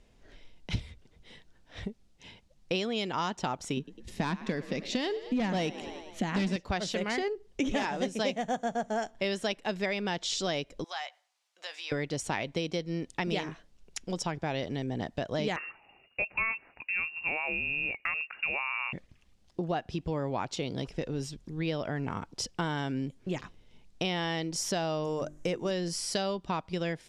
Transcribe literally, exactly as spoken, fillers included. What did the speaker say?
Alien autopsy, fact or fiction? Yeah. Like, fact there's a question mark. Yeah. yeah, it was like, yeah. it was like a very much like, let the viewer decide. They didn't, I mean, yeah. we'll talk about it in a minute, but like, yeah. what people were watching, like if it was real or not. Um, yeah. And so it was so popular